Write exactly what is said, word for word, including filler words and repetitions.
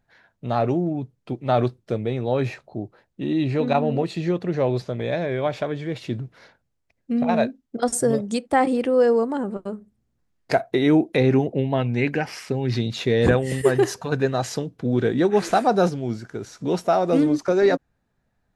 Naruto, Naruto também, lógico, e jogava um Uhum. monte de outros jogos também. É, eu achava divertido. Cara, Uhum. Nossa, no- Guitar Hero eu amava. ca- eu era um- uma negação, gente, era uma descoordenação pura. E eu gostava das músicas, gostava das músicas, eu ia Uhum.